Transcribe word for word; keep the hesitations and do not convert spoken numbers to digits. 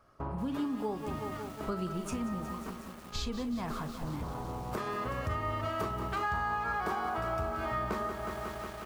Уильям Голдинг, повелитель мух, Шебеннер хакимы.